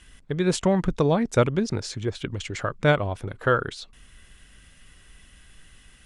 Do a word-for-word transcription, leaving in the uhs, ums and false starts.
Maybe the storm put the lights out of business, suggested Mister Sharp. That often occurs.